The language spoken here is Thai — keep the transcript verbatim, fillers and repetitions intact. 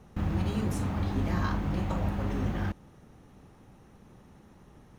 ไม่ได้อยู่เสาร์อาทิตย์อะไม่ตรงกับคนอื่นอะ